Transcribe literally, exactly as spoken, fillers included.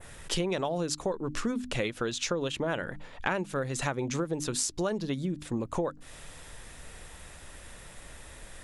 King and all his court reproved Kay for his churlish manner, and for his having driven so splendid a youth from the court.